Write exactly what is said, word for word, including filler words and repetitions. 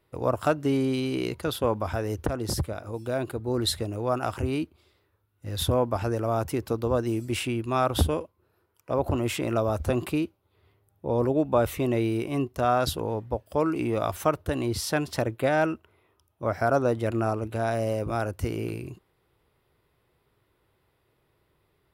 warqadii ka soo baxday taliska hoggaanka booliskana waan akhriyay ee soo baxday labaatan iyo toddobadii bishii Maarso laba kun iyo shan iyo labaatan oo lagu baafinayay intaas oo boqol iyo afartan iyo shan sargaal oo xerada jarnaalka ee maartay